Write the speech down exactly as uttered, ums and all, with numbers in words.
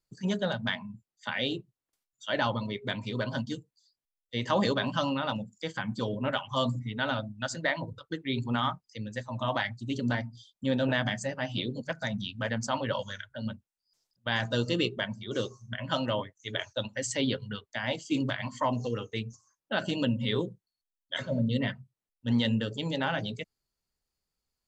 Thứ nhất là bạn phải khởi đầu bằng việc bạn hiểu bản thân trước. Thì thấu hiểu bản thân nó là một cái phạm trù nó rộng hơn, thì nó là nó xứng đáng một topic riêng của nó, thì mình sẽ không có bạn chi tiết trong đây. Nhưng hôm nay bạn sẽ phải hiểu một cách toàn diện ba trăm sáu mươi độ về bản thân mình. Và từ cái việc bạn hiểu được bản thân rồi thì bạn cần phải xây dựng được cái phiên bản from tool đầu tiên. Tức là khi mình hiểu bản thân mình như thế nào, mình nhìn được giống như nó là những cái